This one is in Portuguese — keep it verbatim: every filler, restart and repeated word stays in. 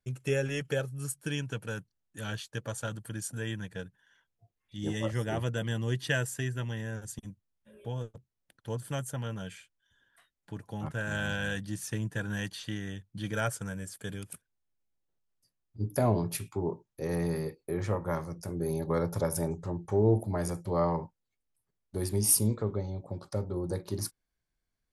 Tem que ter ali perto dos trinta pra, eu acho, ter passado por isso daí, né, cara? Eu E aí passei. jogava da meia-noite às seis da manhã, assim, pô, todo final de semana, acho. Por Ah, conta de ser internet de graça, né, nesse período. então, tipo, é, eu jogava também, agora trazendo para um pouco mais atual. dois mil e cinco eu ganhei um computador daqueles